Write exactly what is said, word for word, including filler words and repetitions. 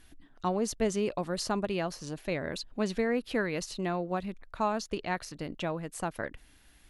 always busy over somebody else's affairs, was very curious to know what had caused the accident Joe had suffered.